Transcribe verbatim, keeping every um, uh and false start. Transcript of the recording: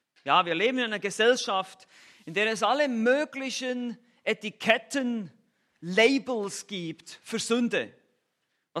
Ja, wir leben in einer Gesellschaft, in der es alle möglichen Etiketten, Labels gibt für Sünde.